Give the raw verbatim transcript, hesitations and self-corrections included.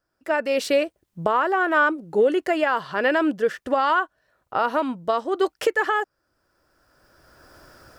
अमेरिकादेशे बालानां गोलिकया हननं दृष्ट्वा अहं बहु दुःखितः।